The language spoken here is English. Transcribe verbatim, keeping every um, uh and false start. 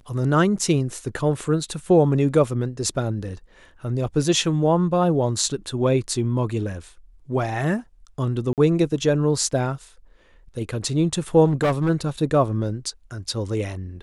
On the nineteenth, the conference to form a new government disbanded, and the opposition one by one slipped away to Mogilev, where, under the wing of the General Staff, they continued to form government after government until the end.